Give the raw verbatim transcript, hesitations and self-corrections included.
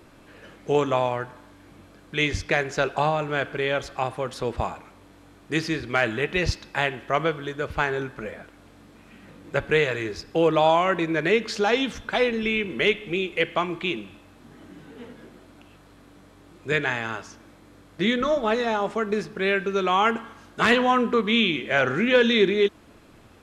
O Lord, please cancel all my prayers offered so far. This is my latest and probably the final prayer. The prayer is, O Lord, in the next life, kindly make me a pumpkin. Then I ask, do you know why I offered this prayer to the Lord? I want to be a really, really